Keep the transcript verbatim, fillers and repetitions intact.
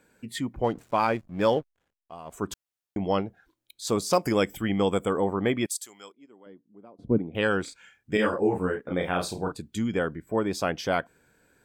two point five mil uh, for twenty-one. So something like three mil that they're over. Maybe it's two mil. Either way, without splitting hairs, they are over it, and they have some work to do there before they sign Shaq.